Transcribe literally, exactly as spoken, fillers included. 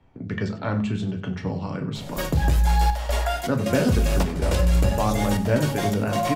because I'm choosing to control how I respond. Now the benefit for me though, the bottom line benefit is that I'm